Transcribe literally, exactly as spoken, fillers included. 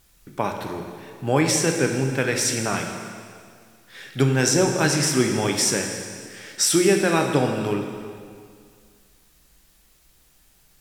patru. Moise pe muntele Sinai. Dumnezeu a zis lui Moise: suie-te la Domnul,